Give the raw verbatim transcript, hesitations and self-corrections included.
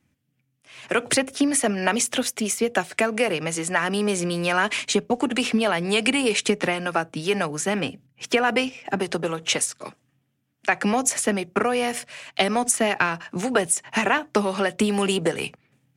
Rok předtím jsem na mistrovství světa v Calgary mezi známými zmínila, že pokud bych měla někdy ještě trénovat jinou zemi, chtěla bych, aby to bylo Česko. Tak moc se mi projev, emoce a vůbec hra tohohle týmu líbily.